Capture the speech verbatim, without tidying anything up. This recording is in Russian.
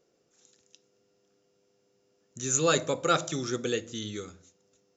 дизлайк поправьте уже блядь ее